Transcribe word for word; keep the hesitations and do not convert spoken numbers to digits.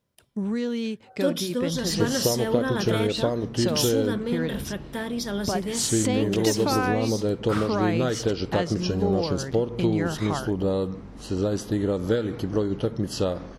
really go deep into this. Samo takmičenje pamtiče, svi mi vrlo dobro znamo da je to možda i najteže takmičenje u našem sportu, u smislu da se zaista igra veliki broj utakmica